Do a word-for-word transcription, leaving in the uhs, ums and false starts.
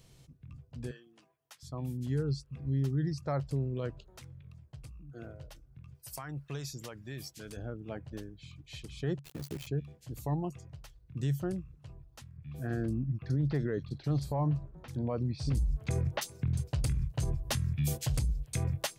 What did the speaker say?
they some years we really start to like uh, find places like this that they have like the sh shape, the shape, the format different, and to integrate, to transform in what we see.